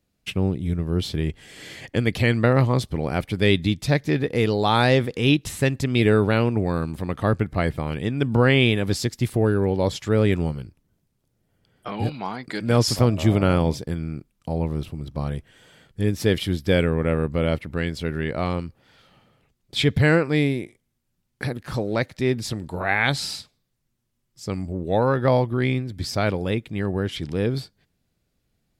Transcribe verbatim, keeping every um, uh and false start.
University and the Canberra Hospital after they detected a live eight centimeter roundworm from a carpet python in the brain of a sixty-four-year-old Australian woman. Oh, my goodness. They also found juveniles in all over this woman's body. They didn't say if she was dead or whatever, but after brain surgery. Um, she apparently had collected some grass, some warrigal greens beside a lake near where she lives.